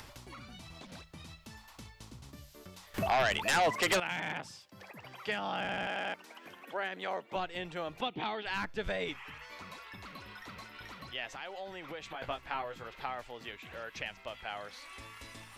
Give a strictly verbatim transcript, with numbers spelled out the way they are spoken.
Alrighty, now let's kick his ass! Kill it! Ram your butt into him. Butt powers activate! Yes, I only wish my butt powers were as powerful as Yoshi, or Champ's butt powers.